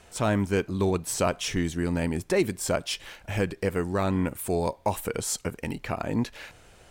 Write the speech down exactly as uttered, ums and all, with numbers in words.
time that Lord Such, whose real name is David Such, had ever run for office of any kind.